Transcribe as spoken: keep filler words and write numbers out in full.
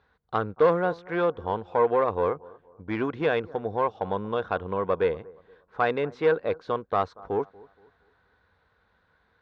আন্তঃৰাষ্ট্ৰীয় ধন সৰবৰাহৰ বিৰোধী আইনসমূহৰ সমন্বয় সাধনৰ বাবে ফাইনেন্সিয়েল একশ্যন টাস্ক ফ'ৰ্চ